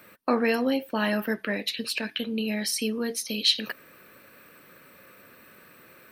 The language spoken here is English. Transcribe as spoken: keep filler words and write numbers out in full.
A railway flyover bridge constructed near Seawood station.